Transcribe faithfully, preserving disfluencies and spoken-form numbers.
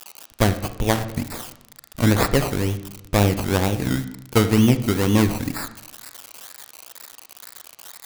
by Poplawski, and especially by its writer, the Vinicius.